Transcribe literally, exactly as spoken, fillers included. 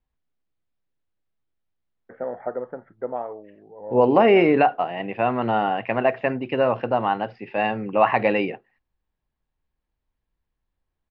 أجسام أو حاجة مثلا في الجامعة أو أو موجودة يعني؟ والله لا يعني فاهم، انا كمال الاجسام دي كده واخدها مع نفسي، فاهم اللي هو حاجه ليا.